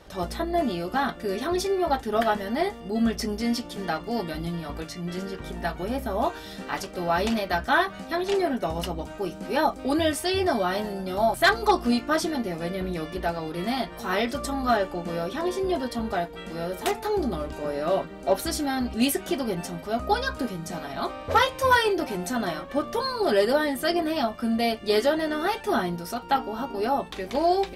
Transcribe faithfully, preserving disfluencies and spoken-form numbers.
더 찾는 이유가 그 향신료가 들어가면은 몸을 증진시킨다고, 면역력을 증진시킨다고 해서 아직도 와인에다가 향신료를 넣어서 먹고 있고요. 오늘 쓰이는 와인은요, 싼 거 구입하시면 돼요. 왜냐면 여기다가 우리는 과일도 첨가할 거고요, 향신료도 첨가할 거고요, 설탕도 넣을 거예요. 없으시면 위스키도 괜찮고요, 꼬냑도 괜찮아요, 화이트 와인도 괜찮아요. 보통 레드 와인 쓰긴 해요. 근데 예전에는 화이트 와인도 썼다고 하고요. 그리고